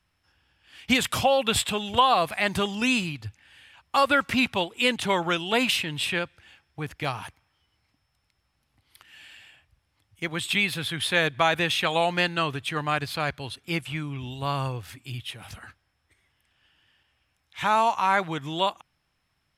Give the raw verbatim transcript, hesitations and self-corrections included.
He has called us to love and to lead other people into a relationship with God. It was Jesus who said, "By this shall all men know that you are my disciples, if you love each other." How I would love